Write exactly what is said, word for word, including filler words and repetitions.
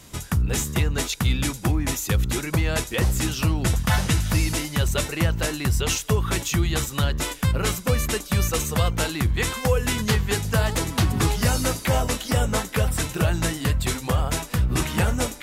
На стеночке любуюсь, я в тюрьме опять сижу. Менты меня запрятали, за что хочу я знать. Разбой статью сосватали, век воли не видать. Лукьяновка, Лукьяновка, центральная тюрьма. Лукьяновка